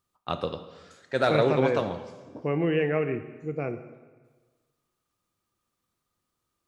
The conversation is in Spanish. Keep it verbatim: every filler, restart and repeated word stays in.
a todo. ¿Qué tal, Raúl? ¿Cómo estamos? Pues muy bien, Gabri. ¿Qué tal?